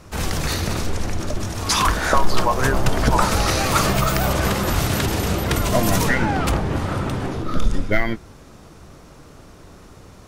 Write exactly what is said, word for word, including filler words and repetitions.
上次把那些放。Oh my god. He's down.